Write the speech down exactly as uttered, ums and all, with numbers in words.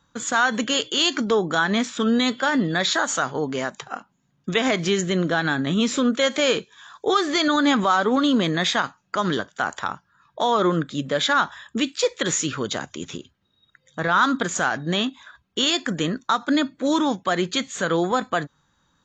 प्रसाद के एक दो गाने सुनने का नशा सा हो गया था। वह जिस दिन गाना नहीं सुनते थे उस दिन उन्हें वारुणी में नशा कम लगता था और उनकी दशा विचित्र सी हो जाती थी। राम प्रसाद ने एक दिन अपने पूर्व परिचित सरोवर पर